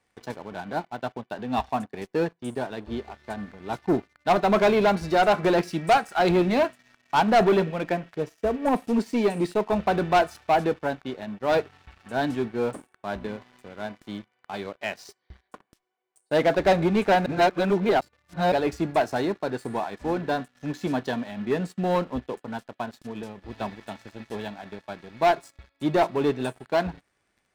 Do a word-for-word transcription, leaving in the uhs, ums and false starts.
bercakap kepada anda ataupun tak dengar horn kereta tidak lagi akan berlaku. Dan pertama kali dalam sejarah Galaxy Buds, akhirnya anda boleh menggunakan kesemua fungsi yang disokong pada Buds pada peranti Android dan juga pada peranti iOS. Saya katakan gini kerana gandungi Galaxy Buds saya pada sebuah iPhone dan fungsi macam ambience mode untuk penatapan semula butang-butang sesentuh yang ada pada Buds tidak boleh dilakukan